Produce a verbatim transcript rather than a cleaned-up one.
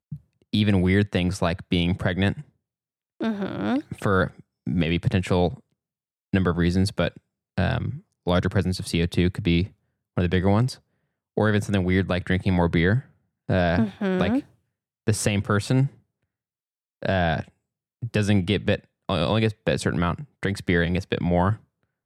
even weird things like being pregnant mm-hmm. for maybe potential number of reasons, but um, larger presence of C O two could be one of the bigger ones. Or even something weird like drinking more beer. Uh, mm-hmm. Like the same person uh, doesn't get bit, only gets bit a certain amount, drinks beer and gets bit more